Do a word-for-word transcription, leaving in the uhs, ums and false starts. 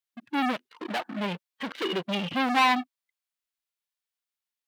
thu nhập thụ động để thực sự được nghỉ hưu non.